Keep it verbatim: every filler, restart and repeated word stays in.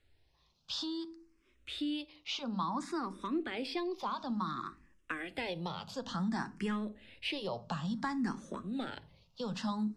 匹，匹是毛色黄白相杂的马，而带马字旁的标是有白斑的黄马，又称